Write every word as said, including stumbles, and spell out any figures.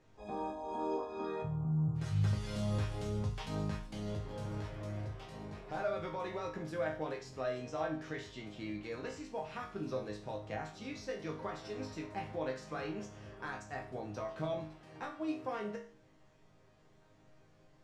Hello everybody, welcome to F one Explains. I'm Christian Hugill. This is what happens on this podcast. You send your questions to F one Explains at F one dot com and we find that